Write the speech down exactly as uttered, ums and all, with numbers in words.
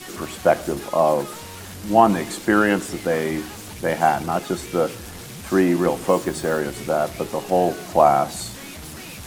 perspective of, one, the experience that they, they had, not just the three real focus areas of that, but the whole class.